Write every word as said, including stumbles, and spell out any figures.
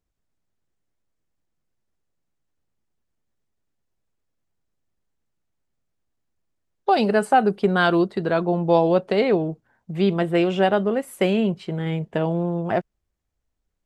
Pô, engraçado que Naruto e Dragon Ball até eu vi, mas aí eu já era adolescente, né? Então, é-